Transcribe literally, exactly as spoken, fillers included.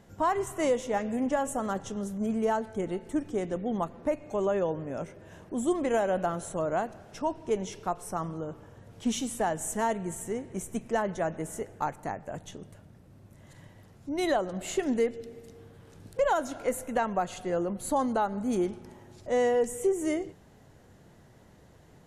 Paris'te yaşayan güncel sanatçımız Nil Yalter'i Türkiye'de bulmak pek kolay olmuyor. Uzun bir aradan sonra çok geniş kapsamlı kişisel sergisi İstiklal Caddesi Arter'de açıldı. Nil Hanım, şimdi birazcık eskiden başlayalım, sondan değil. Ee, sizi